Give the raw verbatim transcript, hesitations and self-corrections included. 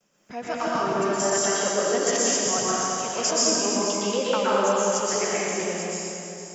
Private operators such as Woodlands Airport can also be booked in eight hours into the experience.